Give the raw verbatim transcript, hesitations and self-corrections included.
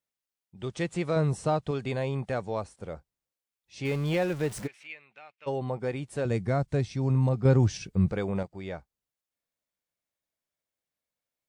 Duceți-vă în satul dinaintea voastră și în el veți găsi îndată o măgăriță legată și un măgăruș împreună cu ea.